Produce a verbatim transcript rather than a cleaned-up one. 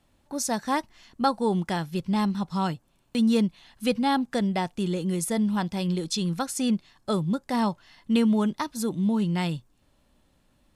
quốc gia khác, bao gồm cả Việt Nam học hỏi. Tuy nhiên, Việt Nam cần đạt tỷ lệ người dân hoàn thành liệu trình vaccine ở mức cao nếu muốn áp dụng mô hình này.